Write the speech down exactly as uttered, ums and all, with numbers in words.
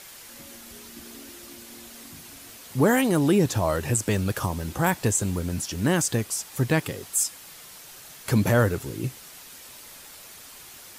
Wearing a leotard has been the common practice in women's gymnastics for decades. Comparatively,